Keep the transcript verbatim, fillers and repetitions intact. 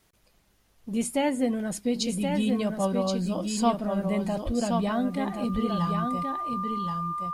Distese in una specie di ghigno pauroso sopra una dentatura bianca e brillante.